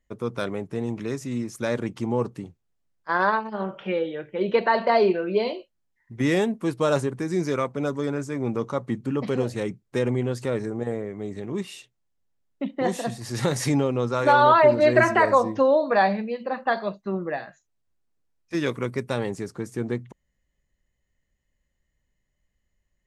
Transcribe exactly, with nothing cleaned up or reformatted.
totalmente en inglés y es la de Ricky Morty. Ah, ok, ok. ¿Y qué tal te ha ido? ¿Bien? Bien, pues para serte sincero, apenas voy en el segundo capítulo, pero sí hay términos que a veces me, me dicen, uy, uy, así no, no sabía uno No, es cómo se mientras te decía así. acostumbras, es mientras te acostumbras. Sí, yo creo que también sí es cuestión de